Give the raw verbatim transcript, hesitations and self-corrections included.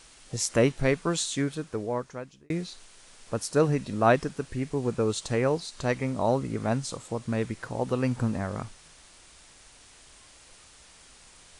His state papers suited the war tragedies, but still he delighted the people with those tales, tagging all the events of what may be called the Lincoln era.